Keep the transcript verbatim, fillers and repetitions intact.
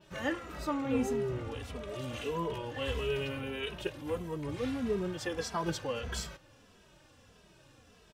Then, for some reason. Oh, it's one of these. Oh, wait, wait, wait, wait, wait. Run, run, run, run, run, run, run. Let's see this, how this works.